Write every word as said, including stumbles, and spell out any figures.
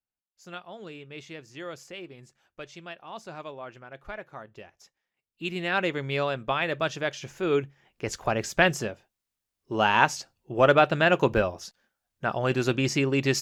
So not only may she have zero savings, but she might also have a large amount of credit card debt. Eating out every meal and buying a bunch of extra food gets quite expensive. Last, what about the medical bills? Not only does obesity lead to